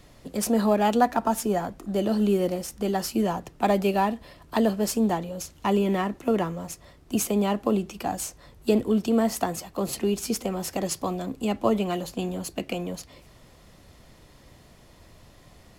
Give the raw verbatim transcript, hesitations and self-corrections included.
es mejorar la capacidad de los líderes de la ciudad para llegar a los vecindarios, alinear programas, diseñar políticas y en última instancia construir sistemas que respondan y apoyen a los niños pequeños